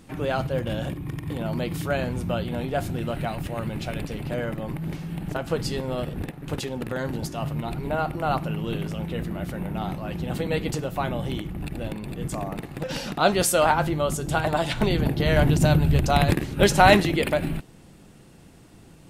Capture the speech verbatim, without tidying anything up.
out there to, you know, make friends, but you know, you definitely look out for them and try to take care of them. If I put you in the put you in the berms and stuff, I'm not I'm not I'm not out there to lose. I don't care if you're my friend or not. Like, you know, if we make it to the final heat, then it's on. I'm just so happy most of the time. I don't even care. I'm just having a good time. There's times you get